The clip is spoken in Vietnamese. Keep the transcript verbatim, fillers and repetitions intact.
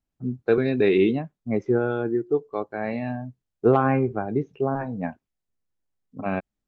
Tớ mới để ý nhá, ngày xưa YouTube có cái uh, like và dislike nhỉ,